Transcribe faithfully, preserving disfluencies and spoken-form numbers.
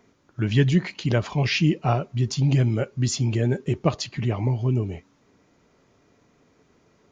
Le viaduc qui la franchit à Bietigheim-Bissingen est particulièrement renommé.